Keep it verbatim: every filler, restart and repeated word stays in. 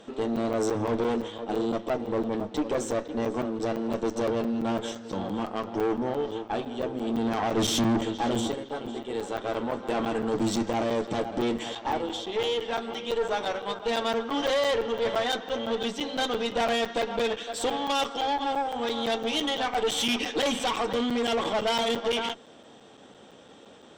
নারাজ হবেন। আল্লাহ পাক বলবেন ঠিক আছে আপনি এখন জান্নাতে যাবেন না। তোমরা আকুমু আইয়ামিনিল আরশি, আরশের ডান দিকের জায়গার মধ্যে আমার নবীজি দাঁড়ায় থাকবেন। আরশের ডান দিকের জায়গার মধ্যে আমার নূরের নবী হায়াতুন নবী জিন্দা নবী দাঁড়ায় থাকবেন। সুম্মা আকুমু আইয়ামিনিল আরশি লাইসা আহাদুম মিনাল খালায়েক